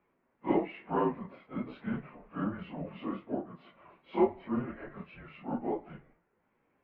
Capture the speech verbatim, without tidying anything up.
Those sprouted and escaped from various oversized pockets, some trailing handkerchiefs were wanting.